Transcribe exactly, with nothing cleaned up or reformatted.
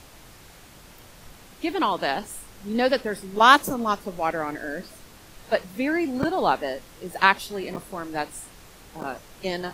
Given all this, we know that there's lots and lots of water on Earth, but very little of it is actually in a form that's uh, in